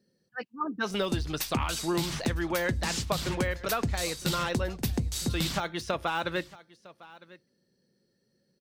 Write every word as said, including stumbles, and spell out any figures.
Like, no one doesn't know there's massage rooms everywhere. That's fucking weird, but okay, it's an island. So you talk yourself out of it. Talk yourself out of it.